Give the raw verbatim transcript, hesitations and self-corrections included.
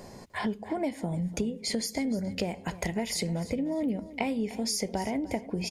Alcune fonti sostengono che, attraverso il matrimonio, egli fosse parente acquisito